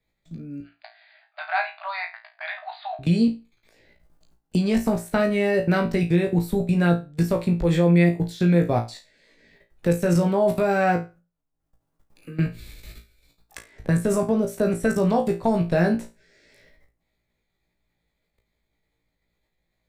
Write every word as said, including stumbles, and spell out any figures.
wybrali projekt gry usługi i nie są w stanie nam tej gry usługi na wysokim poziomie utrzymywać. Te sezonowe... Ten sezonowy, ten sezonowy content